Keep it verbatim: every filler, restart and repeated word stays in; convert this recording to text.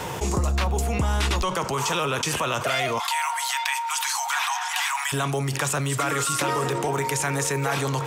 Compro, la acabo fumando. Toca ponchalo, la chispa la traigo. Quiero billete, no estoy jugando. Quiero mi Lambo, mi casa, mi barrio. Si salgo de pobre que sea en escenario, no